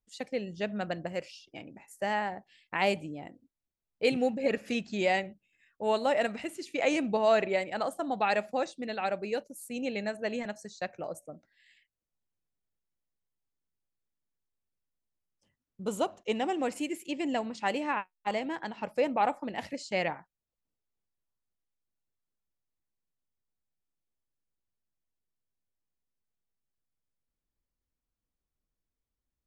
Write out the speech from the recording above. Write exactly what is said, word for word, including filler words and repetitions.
في شكل الجاب ما بنبهرش يعني، بحسها عادي يعني. ايه المبهر فيكي يعني؟ والله انا ما بحسش في اي انبهار يعني، انا اصلا ما بعرفهاش من العربيات الصيني اللي نازله ليها نفس الشكل اصلا. بالظبط، انما المرسيدس ايفن لو مش عليها علامه انا حرفيا بعرفها من اخر الشارع.